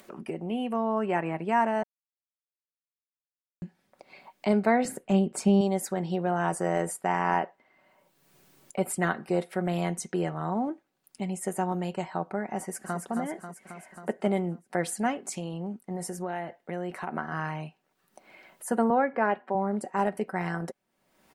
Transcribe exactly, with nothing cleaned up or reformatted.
of good and evil, yada, yada, yada. And verse eighteen is when he realizes that it's not good for man to be alone. And he says, I will make a helper as his complement. But then in verse nineteen, and this is what really caught my eye. So the Lord God formed out of the ground